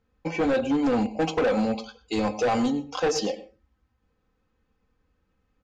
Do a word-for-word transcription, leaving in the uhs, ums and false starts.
Championnat du monde contre-la-montre et en termine treizième.